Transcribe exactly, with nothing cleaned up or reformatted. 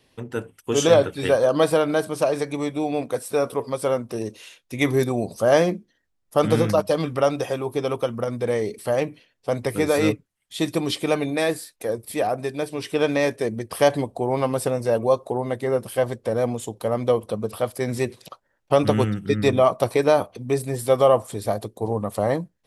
وانت تخش طلع وانت تز- تحب. يعني مثلا الناس مثلا عايزه تجيب هدوم ومكسله تروح مثلا ت- تجيب هدوم، فاهم؟ فانت تطلع امم. تعمل براند حلو كده، لوكال براند رايق، فاهم؟ فانت كده بالظبط. ايه، شلت مشكله من الناس. كانت في عند الناس مشكله ان هي ت- بتخاف من الكورونا مثلا، زي اجواء الكورونا كده، تخاف التلامس والكلام ده، وكانت بتخاف تنزل. فانت كنت بتدي امم. لقطه كده، البيزنس ده ضرب في ساعه الكورونا، فاهم؟